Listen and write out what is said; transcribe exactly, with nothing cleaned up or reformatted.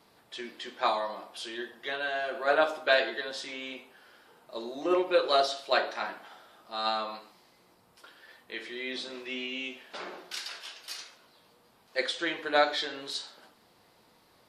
to, to power them up. So you're gonna, right off the bat, you're gonna see a little bit less flight time. Um, if you're using the Extreme Productions